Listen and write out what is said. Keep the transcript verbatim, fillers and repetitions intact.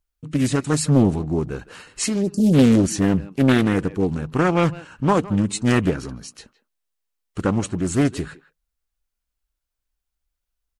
пятьдесят восьмого года. Сильник не явился, имея на это полное право, но отнюдь не обязанность. Потому что без этих